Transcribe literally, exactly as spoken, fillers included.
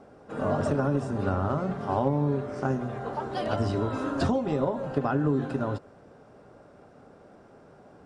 어, 생각하겠습니다. 아우, 사인 받으시고. 처음이에요? 이렇게 말로 이렇게 나오시